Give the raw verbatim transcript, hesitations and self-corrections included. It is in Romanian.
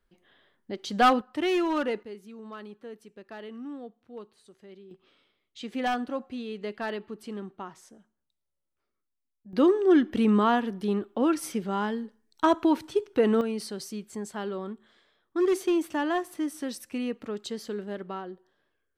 Deci dau trei ore pe zi umanității pe care nu o pot suferi și filantropiei de care puțin îmi pasă. Domnul primar din Orcival a poftit pe noi însosiți în salon, unde se instalase să-și scrie procesul verbal.